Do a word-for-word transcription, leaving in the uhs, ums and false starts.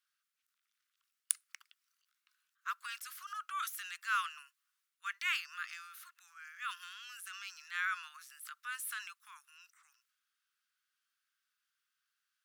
Akwentufo no duro Senegal no wadai ma emfu buwere ahom nzama nyinara ma osinsapansa ne kro hom krom